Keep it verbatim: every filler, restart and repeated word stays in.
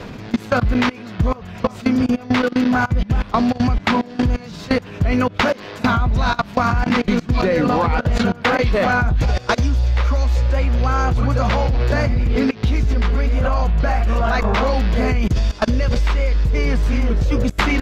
These other niggas broke, see me, I'm really mobbing. I'm on my grown man shit, ain't no playtime. Live fire niggas money longer than a grapevine. I used to cross state lines with the whole day in the kitchen, bring it all back like road game. I never shed tears here, but you can see